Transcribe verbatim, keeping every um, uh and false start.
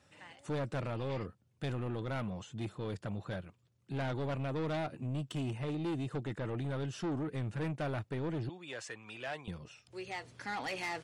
Fue aterrador, pero lo logramos, dijo esta mujer. La gobernadora Nikki Haley dijo que Carolina del Sur enfrenta las peores lluvias en mil años. We have currently have